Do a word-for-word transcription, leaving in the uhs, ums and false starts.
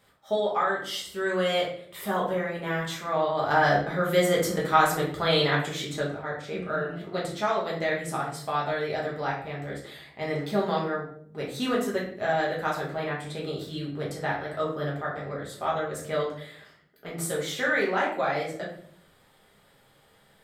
whole arch through it felt very natural. Uh, her visit to the cosmic plane after she took the heart shaper, when T'Challa went there, he saw his father, the other Black Panthers, and then Killmonger, when he went to the uh, the cosmic plane after taking it, he went to that like Oakland apartment where his father was killed. And so Shuri, likewise,